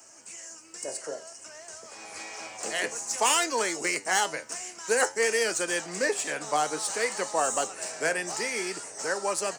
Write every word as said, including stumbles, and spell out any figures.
That's correct. And finally, we have it. There it is, an admission by the State Department that indeed there was a